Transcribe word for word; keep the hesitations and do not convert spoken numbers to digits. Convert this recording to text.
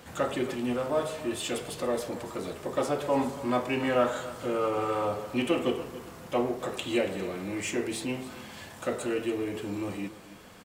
Как ее тренировать, я сейчас постараюсь вам показать. Показать вам на примерах э, не только того, как я делаю, но еще объясню, как делают многие.